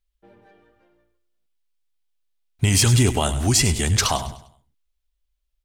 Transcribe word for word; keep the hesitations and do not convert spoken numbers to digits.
你将夜晚无限延长，